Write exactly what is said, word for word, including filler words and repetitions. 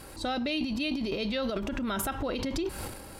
so beydi jeeɗiɗi e jogam totuma sappo e tati